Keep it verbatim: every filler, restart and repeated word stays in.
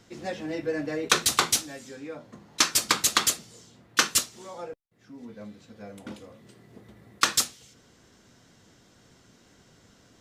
نشانه برندری نجاریا تو آقا شو بودم به سطر مقدار